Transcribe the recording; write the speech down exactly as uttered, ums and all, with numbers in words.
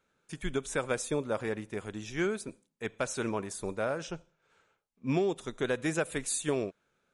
L'attitude d'observation de la réalité religieuse, et pas seulement les sondages, montre que la désaffection